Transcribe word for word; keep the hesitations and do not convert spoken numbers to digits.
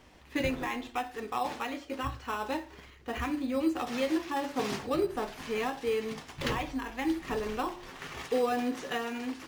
für den kleinen Spatz im Bauch, weil ich gedacht habe, dann haben die Jungs auf jeden Fall vom Grundsatz her den gleichen Adventskalender und ähm,